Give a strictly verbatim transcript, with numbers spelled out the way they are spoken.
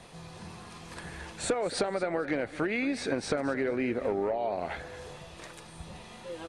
So some of them we're going to freeze and some we're going to leave raw.